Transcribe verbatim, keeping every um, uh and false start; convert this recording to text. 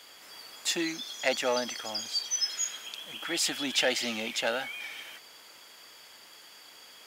Two agile intercons aggressively chasing each other.